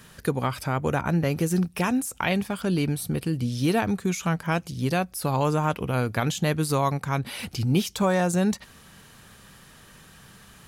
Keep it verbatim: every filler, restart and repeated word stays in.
gebracht habe oder andenke, sind ganz einfache Lebensmittel, die jeder im Kühlschrank hat, die jeder zu Hause hat oder ganz schnell besorgen kann, die nicht teuer sind.